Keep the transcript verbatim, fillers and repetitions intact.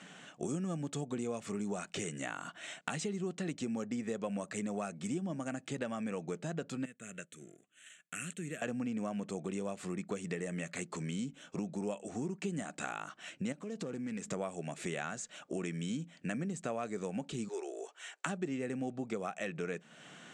Uyu ni wa mutongoria wa bũrũri wa Kenya aciarirwo tarĩki ĩmwe Dithemba mwaka-inĩ wa ngiri ĩmwe magana kenda ma mĩrongo ĩtandatũ na ĩtandatũ. Atũire arĩ mũnini wa mutongoria wa bũrũri kwa ihinda rĩa mĩaka ikũmi rungu rwa Uhuru Kenyatta. Nĩ akoretwo arĩ Minister wa Home Affairs, ũrĩmi na Minister wa gĩthomo kĩa igũrũ. Ambĩrĩirie arĩ mũmbunge wa Eldoret